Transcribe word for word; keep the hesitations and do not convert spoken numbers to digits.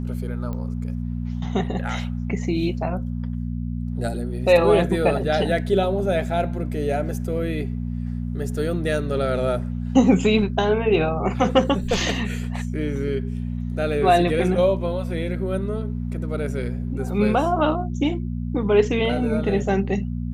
prefieren la mosca. Ya. Que sí, claro. Dale, mi bueno, tío, ya, ya aquí la vamos a dejar porque ya me estoy me estoy ondeando, la verdad. Sí, está medio. Sí, sí. Dale, vale, si quieres pues, luego podemos seguir jugando. ¿Qué te parece? Después. Va, va, va, sí. Me parece bien, dale, dale. Interesante.